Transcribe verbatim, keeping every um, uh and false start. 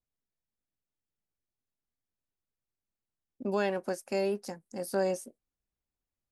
Bueno, pues qué dicha, eso es.